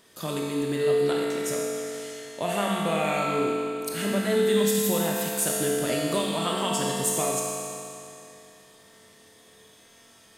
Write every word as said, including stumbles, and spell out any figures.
calling me in the middle of the night liksom. Och han bara, han bara, nej vi måste få det här fixat nu på en gång. Och han har så en liten spansk